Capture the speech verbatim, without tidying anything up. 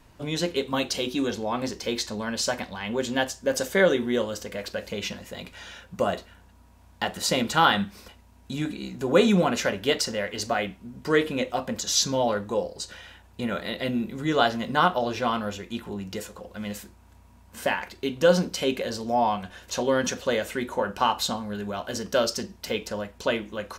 music, it might take you as long as it takes to learn a second language, and that's that's a fairly realistic expectation, I think. But at the same time, you the way you want to try to get to there is by breaking it up into smaller goals, you know, and, and realizing that not all genres are equally difficult. I mean, if fact, it doesn't take as long to learn to play a three-chord pop song really well as it does to take to like play like